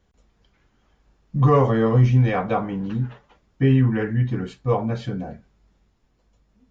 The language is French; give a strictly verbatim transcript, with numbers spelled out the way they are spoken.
Gor est originaire d'Arménie, pays où la lutte est le sport national.